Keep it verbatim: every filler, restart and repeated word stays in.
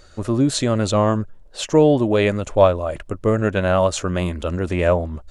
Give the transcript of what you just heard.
with Lucy on his arm, strolled away in the twilight, but Bernard and Alice remained under the elm.